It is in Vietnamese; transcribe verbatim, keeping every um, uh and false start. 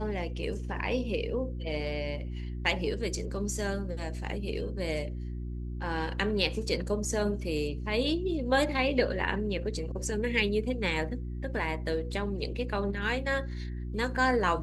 là kiểu phải hiểu về phải hiểu về Trịnh Công Sơn và phải hiểu về ờ, âm nhạc của Trịnh Công Sơn thì thấy mới thấy được là âm nhạc của Trịnh Công Sơn nó hay như thế nào, tức tức là từ trong những cái câu nói nó nó có lòng